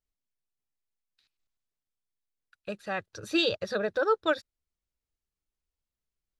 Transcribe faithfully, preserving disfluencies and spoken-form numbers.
Exacto. Sí, sobre todo por